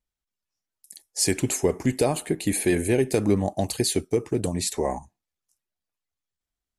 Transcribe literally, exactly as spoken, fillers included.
C'est toutefois Plutarque qui fait véritablement entrer ce peuple dans l'histoire.